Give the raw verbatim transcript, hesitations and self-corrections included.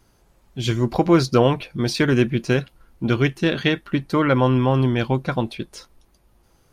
Je vous propose donc, monsieur le député, de retirer plutôt l'amendement numéro quarante-huit.